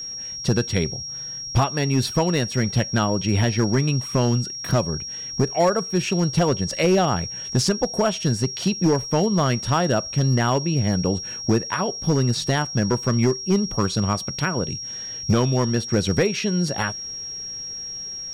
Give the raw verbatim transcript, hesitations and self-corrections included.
to the table. Popmenu's phone answering technology has your ringing phones covered. With artificial intelligence, A I, the simple questions that keep your phone line tied up can now be handled without pulling a staff member from your in-person hospitality. No more missed reservations,